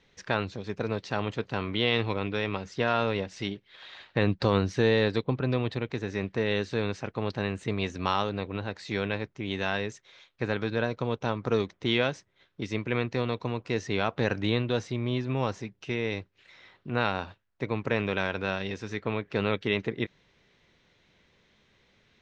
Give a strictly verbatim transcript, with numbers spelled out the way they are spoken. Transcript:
descanso, sí trasnochaba mucho también, jugando demasiado y así. Entonces, yo comprendo mucho lo que se siente eso de uno estar como tan ensimismado en algunas acciones, actividades que tal vez no eran como tan productivas y simplemente uno como que se iba perdiendo a sí mismo, así que nada, te comprendo la verdad y eso sí como que uno lo quiere inter-